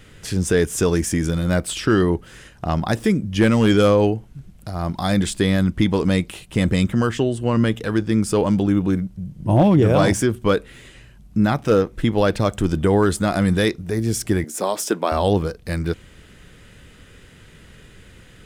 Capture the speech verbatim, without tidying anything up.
to say it's silly season, and that's true. Um, I think generally, though, um, I understand people that make campaign commercials want to make everything so unbelievably oh, yeah. divisive, but not the people I talk to at the doors. Not, I mean, they, they just get exhausted by all of it, and just